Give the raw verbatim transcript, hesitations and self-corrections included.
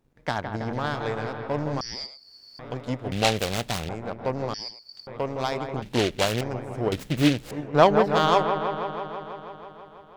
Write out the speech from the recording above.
อากาศดีมากเลยนะครับต้นไม้เมื่อกี้ผมมองจากหน้าต่างนี้แบบต้นไม้ต้นไร่ที่คุณปลูกไว้นี่มันสวยจริงๆแล้วเมื่อเช้า